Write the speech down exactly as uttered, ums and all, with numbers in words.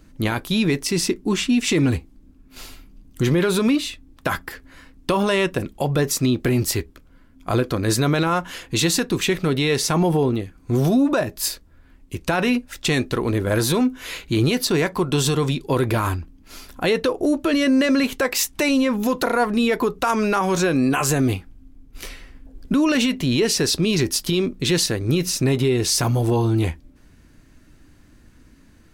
Nějaký věci si už jí všimli. Už mi rozumíš? Tak, tohle je ten obecný princip. Ale to neznamená, že se tu všechno děje samovolně. Vůbec. I tady, v centru univerzum, je něco jako dozorový orgán. A je to úplně nemlich tak stejně otravný jako tam nahoře na zemi. Důležitý je se smířit s tím, že se nic neděje samovolně.